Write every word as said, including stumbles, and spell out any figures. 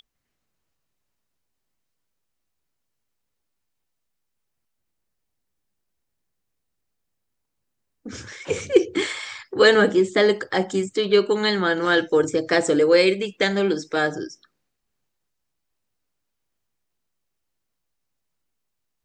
Bueno, aquí está, el- aquí estoy yo con el manual, por si acaso. Le voy a ir dictando los pasos.